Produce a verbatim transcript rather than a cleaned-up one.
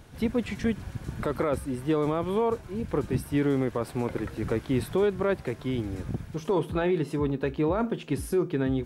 Типа чуть-чуть как раз и сделаем обзор и протестируем, и посмотрите, какие стоит брать, какие нет. Ну что, установили сегодня такие лампочки, ссылки на них